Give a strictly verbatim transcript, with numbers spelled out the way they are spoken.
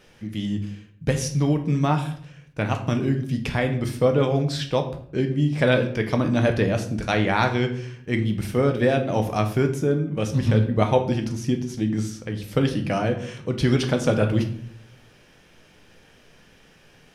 irgendwie Bestnoten macht, dann hat man irgendwie keinen Beförderungsstopp. Irgendwie kann, da kann man innerhalb der ersten drei Jahre irgendwie befördert werden auf A vierzehn, was mich mhm. halt überhaupt nicht interessiert, deswegen ist es eigentlich völlig egal. Und theoretisch kannst du halt dadurch